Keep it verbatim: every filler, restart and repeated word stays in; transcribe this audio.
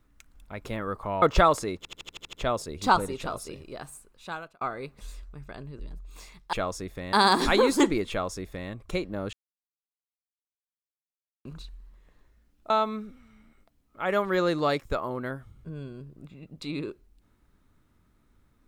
I can't recall. Oh, Chelsea. Chelsea. He Chelsea, Chelsea. Chelsea. Yes. Shout out to Ari, my friend who's a fan. Chelsea fan. Uh, I used to be a Chelsea fan. Kate knows. Um, I don't really like the owner. Mm, do you?